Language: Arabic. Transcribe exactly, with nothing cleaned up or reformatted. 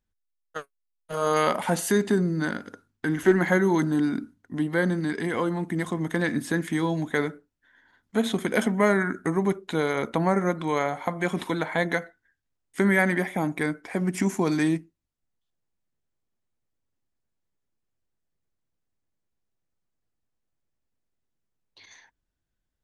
آه، حسيت ان الفيلم حلو، وان ال... بيبان ان الاي اي ممكن ياخد مكان الانسان في يوم وكده. بس وفي الاخر بقى الروبوت آه، تمرد وحب ياخد كل حاجة. فيلم يعني بيحكي عن كده، تحب تشوفه ولا ايه؟